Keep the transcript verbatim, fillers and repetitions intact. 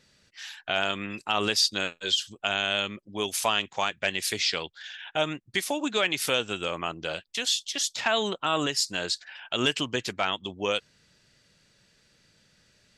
um, our listeners um, will find quite beneficial. Um, before we go any further, though, Amanda, just just tell our listeners a little bit about the work